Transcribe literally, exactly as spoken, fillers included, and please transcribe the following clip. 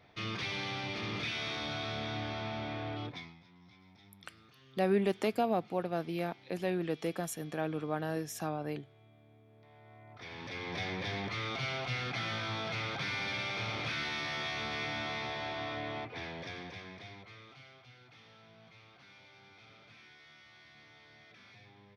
La Biblioteca Vapor Badia es la biblioteca central urbana de Sabadell.